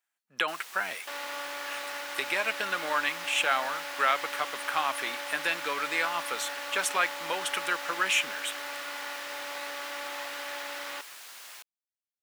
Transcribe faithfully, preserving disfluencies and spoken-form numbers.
don't pray. They get up in the morning, shower, grab a cup of coffee, and then go to the office, just like most of their parishioners.